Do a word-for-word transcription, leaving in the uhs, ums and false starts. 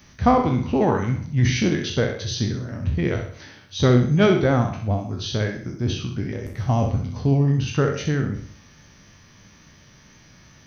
Carbon chlorine you should expect to see around here. So no doubt one would say that this would be a carbon chlorine stretch here.